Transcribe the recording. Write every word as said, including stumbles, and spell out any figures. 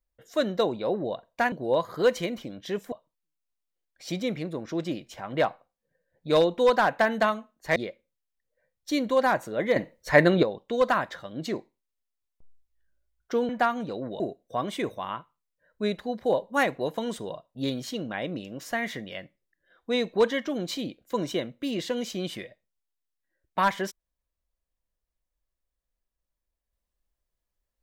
奋斗有我，单国核潜艇之父。习近平总书记强调，有多大担当才也，尽多大责任才能有多大成就。中当有我，黄旭华为突破外国封锁隐姓埋名三十年，为国之重器奉献毕生心血。八十